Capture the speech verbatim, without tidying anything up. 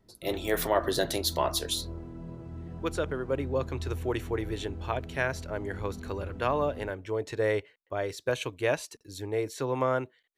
and hear from our presenting sponsors. What's up, everybody? Welcome to the forty forty Vision podcast. I'm your host, Khaled Abdallah, and I'm joined today by a special guest, Zunaid Suleiman,